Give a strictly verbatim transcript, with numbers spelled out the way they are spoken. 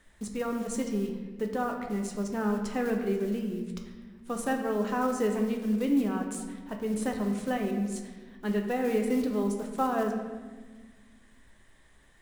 Beyond the city, the darkness was now terribly relieved, for several houses and even vineyards had been set on flames, and at various intervals the fires